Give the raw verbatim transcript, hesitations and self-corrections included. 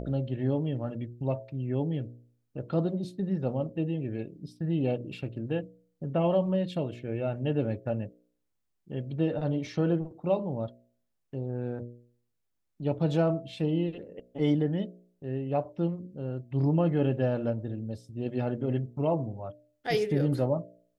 hakkına giriyor muyum? Hani bir kulak yiyor muyum? Ya kadın istediği zaman dediğim gibi istediği yer, şekilde davranmaya çalışıyor. Yani ne demek hani e, bir de hani şöyle bir kural mı var? E, Yapacağım şeyi, eylemi e, yaptığım e, duruma göre değerlendirilmesi diye bir hani böyle bir kural mı var? Hayır, İstediğim yok. zaman